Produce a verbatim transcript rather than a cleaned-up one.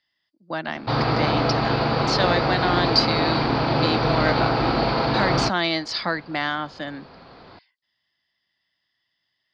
what I'm conveying to them. So I went on to be more of a hard science, hard math, and